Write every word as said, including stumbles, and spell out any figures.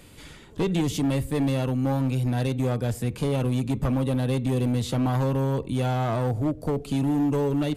Radio Shima F M ya Rumonge na Radio Agaseke ya Ruyigi pamoja na Radio Remesha Mahoro ya huko Kirundo na